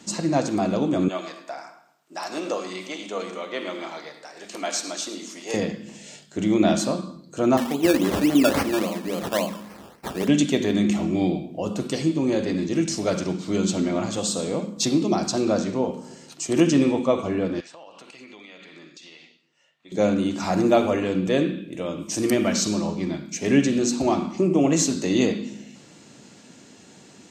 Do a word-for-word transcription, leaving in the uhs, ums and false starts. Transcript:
살인하지 말라고 명령했다. 나는 너희에게 이러이러하게 명령하겠다. 이렇게 말씀하신 이후에 그리고 나서 그러나 혹여 예수님 말씀을 어겨서 죄를 짓게 되는 경우 어떻게 행동해야 되는지를 두 가지로 부연 설명을 하셨어요. 지금도 마찬가지로 죄를 짓는 것과 관련해서 어떻게 행동해야 되는지, 그러니까 이 간음과 관련된 이런 주님의 말씀을 어기는 죄를 짓는 상황, 행동을 했을 때에